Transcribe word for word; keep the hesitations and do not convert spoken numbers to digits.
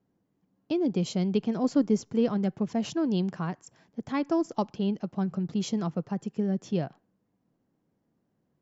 In addition, they can also display on their professional name cards the titles obtained upon completion of a particular tier.